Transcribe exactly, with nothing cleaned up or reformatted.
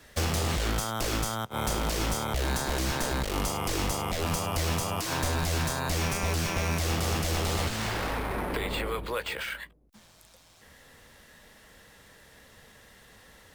Ты чего плачешь?